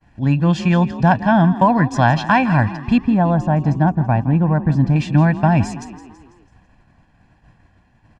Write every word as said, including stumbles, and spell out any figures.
LegalShield.com forward slash iHeart. P P L S I does not provide legal representation or advice.